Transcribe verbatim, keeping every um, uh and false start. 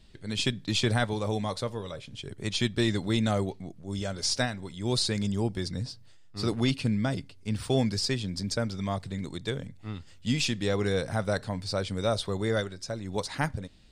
And it should it should have all the hallmarks of a relationship. It should be that we know, we understand what you're seeing in your business, so mm. that we can make informed decisions in terms of the marketing that we're doing. Mm. You should be able to have that conversation with us where we're able to tell you what's happening.